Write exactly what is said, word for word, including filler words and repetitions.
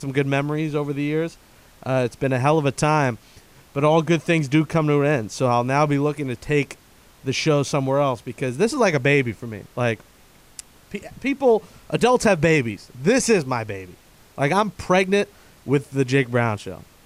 some good memories over the years. Uh, it's been a hell of a time, but all good things do come to an end. So I'll now be looking to take the show somewhere else because this is like a baby for me. Like pe- people, adults have babies. This is my baby. Like I'm pregnant with the Jake Brown Show.